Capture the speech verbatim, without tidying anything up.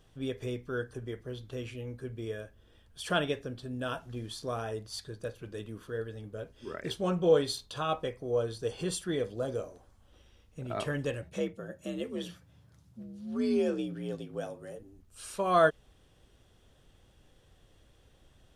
It could be a paper, it could be a presentation, could be a... I was trying to get them to not do slides because that's what they do for everything. But right. this one boy's topic was the history of Lego. And he oh. turned in a paper, and it was really, really well written. Far